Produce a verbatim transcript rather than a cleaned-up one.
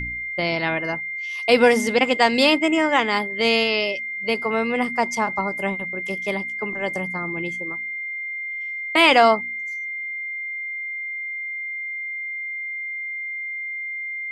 Sí, la verdad. Y por si supieras que también he tenido ganas de, de comerme unas cachapas otra vez, porque es que las que compré otras estaban buenísimas. Pero